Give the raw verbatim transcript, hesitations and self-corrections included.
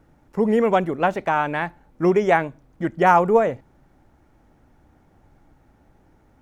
พรุ่งนี้มันวันหยุดราชการนะรู้ได้ยังหยุดยาวด้วย